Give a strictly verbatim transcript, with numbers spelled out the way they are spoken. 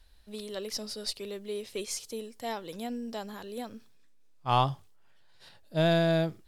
vila liksom, så skulle bli frisk till tävlingen den helgen. Ja. Eh,